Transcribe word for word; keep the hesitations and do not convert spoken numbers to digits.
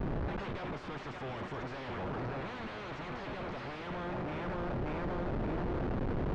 Pick up a switcher form, for example. For example, if you pick up the hammer, hammer, hammer, hammer.